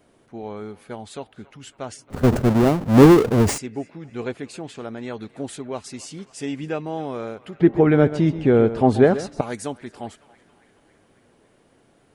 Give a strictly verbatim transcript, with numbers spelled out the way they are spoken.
pour euh, faire en sorte que tout se passe très très bien, mais euh, c'est beaucoup de réflexion sur la manière de concevoir ces sites. C'est évidemment euh, toutes les problématiques euh, transverses, par exemple les transports.